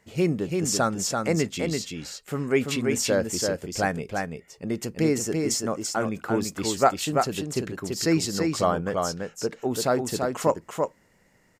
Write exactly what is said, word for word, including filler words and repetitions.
hindered, hindered the sun's, the sun's energies, energies from reaching, from reaching the, surface the surface of the planet, of the planet. And it appears, and it appears that this not this only caused disruption, disruption to the typical, to the typical seasonal, seasonal climate, climate, but also, but also to the crop, to the crop